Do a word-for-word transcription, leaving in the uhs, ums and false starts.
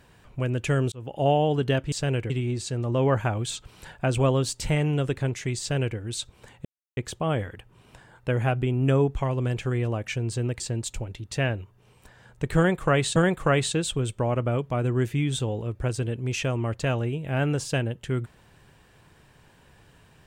when the terms of all the deputy senators in the lower house, as well as ten of the country's senators, expired. There have been no parliamentary elections in the since twenty ten. The current crisis, current crisis was brought about by the refusal of President Michel Martelly and the Senate to agree